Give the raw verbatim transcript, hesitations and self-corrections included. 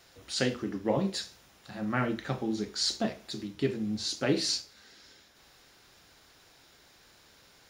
sacred right, how married couples expect to be given space.